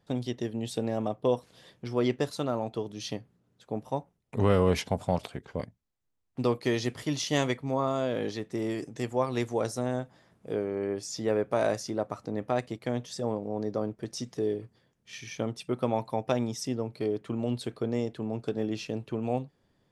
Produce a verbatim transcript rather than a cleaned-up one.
Personne qui était venu sonner à ma porte. Je voyais personne alentour du chien. Tu comprends? Ouais, ouais, je comprends le truc, ouais. Donc, euh, j'ai pris le chien avec moi. euh, J'ai été, été voir les voisins. euh, s'il y avait pas, s'il appartenait pas à quelqu'un. Tu sais, on, on est dans une petite. euh, je je suis un petit peu comme en campagne ici. Donc, euh, tout le monde se connaît. Tout le monde connaît les chiens de tout le monde.